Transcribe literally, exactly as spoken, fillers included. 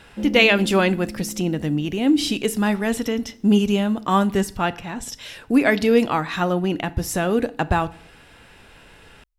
Today, I'm joined with Christina the Medium. She is my resident medium on this podcast. We are doing our Halloween episode about